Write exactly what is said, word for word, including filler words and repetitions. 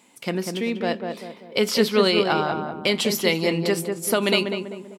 chemistry, chemistry but, but it's just, it's really, just really um, interesting, interesting and just, just so many, so many